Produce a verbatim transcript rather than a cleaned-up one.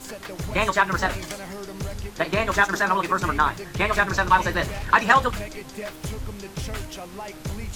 Daniel chapter number seven. Daniel chapter number seven, I'm looking at verse number nine. Daniel chapter number seven, the Bible says this. I beheld till...